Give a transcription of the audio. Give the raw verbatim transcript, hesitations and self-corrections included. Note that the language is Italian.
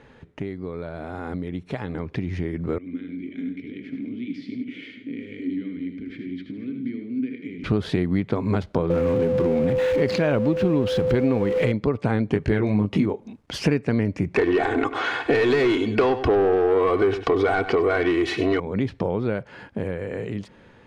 tegola americana, autrice di due romanzi, anche lei famosissimi, eh, gli uomini preferiscono le bionde, e il suo seguito Ma sposano le brune. E Clara Butulus per noi è importante per un motivo strettamente italiano. Eh, lei, dopo aver sposato vari signori, sposa eh, il